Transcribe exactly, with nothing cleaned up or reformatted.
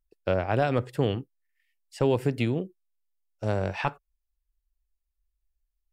علاء مكتوم سوى فيديو حق